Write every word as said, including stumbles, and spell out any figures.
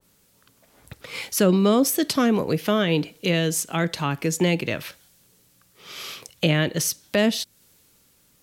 So most of the time what we find is our talk is negative. And especially